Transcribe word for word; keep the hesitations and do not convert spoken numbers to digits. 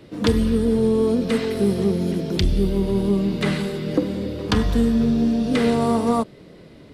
Beriyor, beriyor, beriyor.